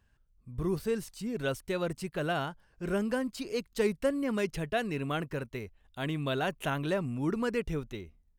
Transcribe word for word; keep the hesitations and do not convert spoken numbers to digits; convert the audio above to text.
ब्रुसेल्सची रस्त्यावरची कला रंगांची एक चैतन्यमय छटा निर्माण करते आणि मला चांगल्या मूडमध्ये ठेवते.